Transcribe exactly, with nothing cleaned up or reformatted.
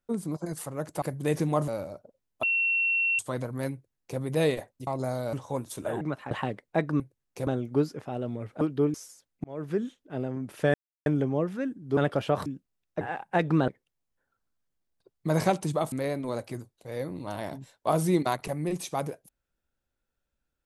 كنت مثلا اتفرجت على- كانت بداية المارفل سبايدر مان كبداية على خالص في الأول. اجمد حاجه حاجه اجمل جزء في عالم مارفل دول دول مارفل. انا فان لمارفل دول، انا كشخص أ- اجمل. ما دخلتش بقى في مان ولا كده، فاهم؟ مع قصدي ما كملتش بعد